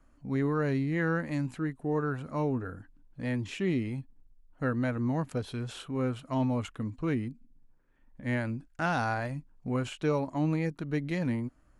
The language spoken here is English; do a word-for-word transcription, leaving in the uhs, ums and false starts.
We were a year and three quarters older, and she, her metamorphosis was almost complete, and I was still only at the beginning